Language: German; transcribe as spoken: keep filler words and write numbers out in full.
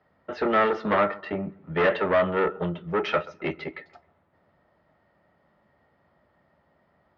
Internationales Marketing, Wertewandel und Wirtschaftsethik.